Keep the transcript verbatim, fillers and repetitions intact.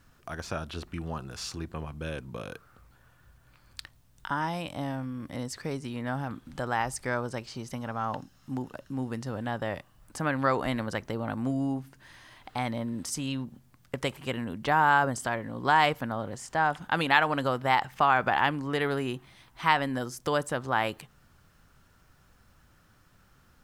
like I said, I'd just be wanting to sleep in my bed, but I am, and it's crazy, you know how the last girl was like, she's thinking about move, moving to another, someone wrote in and was like, they want to move and then see if they could get a new job and start a new life and all of this stuff. I mean, I don't want to go that far, but I'm literally having those thoughts of like,